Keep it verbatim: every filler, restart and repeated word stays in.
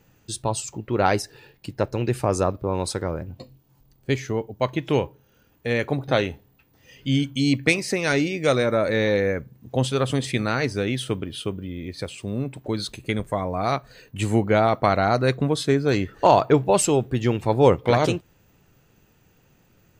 espaços culturais que tá tão defasado pela nossa galera. Fechou. O Paquito, é, como que tá aí? E, e pensem aí, galera, é, considerações finais aí sobre, sobre esse assunto, coisas que queiram falar, divulgar a parada, é com vocês aí. Ó, eu posso pedir um favor? Claro. Pra quem